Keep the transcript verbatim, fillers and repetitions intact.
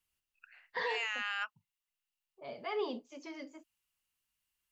对呀，哎，那你就就是这